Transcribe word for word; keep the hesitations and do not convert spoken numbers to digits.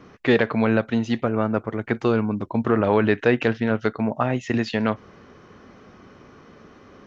que era como la principal banda por la que todo el mundo compró la boleta y que al final fue como, ay, se lesionó.